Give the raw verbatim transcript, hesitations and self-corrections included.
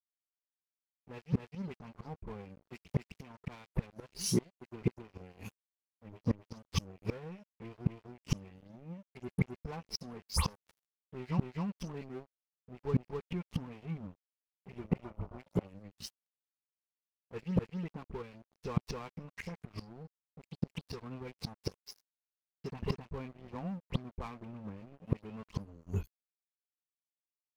La ville est un grand poème, écrit en caractère d'acier et de verre. Le temps est vert, les rues sont les lignes, et les places sont extraites. Les gens, les gens sont les mots, les voitures sont les rimes, et le bruit est la musique. La ville, la ville est un poème qui se raconte chaque jour et qui se renouvelle sans cesse. C'est un, un poème vivant qui nous parle de nous-mêmes et de notre monde.